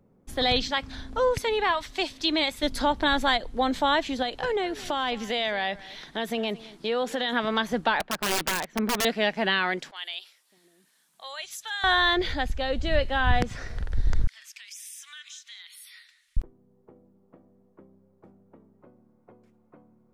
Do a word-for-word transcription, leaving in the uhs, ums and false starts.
The lady, she's like, oh, it's only about fifty minutes to the top, and I was like, one five? She was like, oh no, five zero. And I was thinking, you also don't have a massive backpack on your back, so I'm probably looking like an hour and twenty. Always fun. Let's go do it, guys. Let's go smash this.